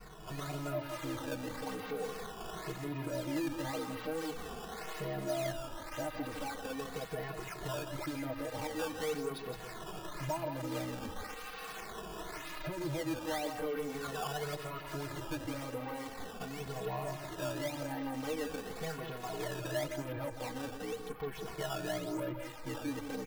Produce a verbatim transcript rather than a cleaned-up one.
nine months to seventy twenty-four. It means at least one hundred forty, and uh, after the fact I looked at the average product and came out that one forty was the bottom of the range. Heavy, heavy flag coating here, the auto park forty to fifty out of the way. I'm using a lot of uh, wide angle mainly because the camera's in my way, but actually would help on this to push the scout out of the way, get through the finish.